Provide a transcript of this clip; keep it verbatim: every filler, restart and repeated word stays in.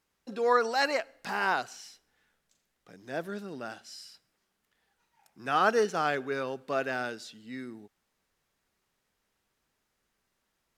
door, let it pass. But nevertheless, not as I will, but as you